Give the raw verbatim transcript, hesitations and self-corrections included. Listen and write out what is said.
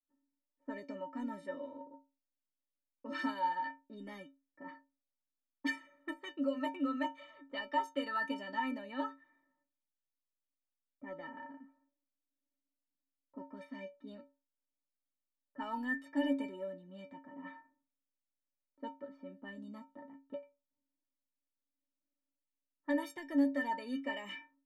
それとも彼女はいないか。ごめんごめん、茶化してるわけじゃないのよ。ただ、ここ最近、顔が疲れてるように見えたから、ちょっと心配になっただけ。話したくなったらでいいから、